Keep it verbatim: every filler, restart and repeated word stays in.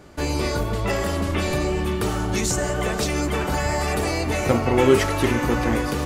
Там проволочка тебе не хватает.